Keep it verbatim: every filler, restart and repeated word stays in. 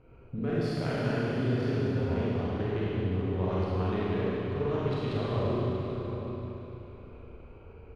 میں اس sky line کی جیسے انتہائی معاملے میں عمر کو آزمانے میں تھوڑا ہچکچاتا ہوں۔